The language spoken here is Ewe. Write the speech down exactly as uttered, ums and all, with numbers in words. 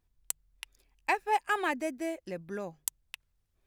Eƒe amadede le blɔ.